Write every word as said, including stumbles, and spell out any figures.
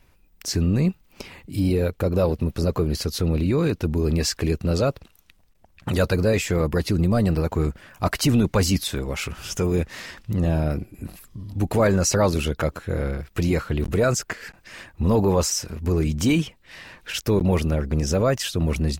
ценны. И когда вот мы познакомились с отцом Ильей, это было несколько лет назад, я тогда еще обратил внимание на такую активную позицию вашу, что вы э, буквально сразу же, как э, приехали в Брянск, много у вас было идей, что можно организовать, что можно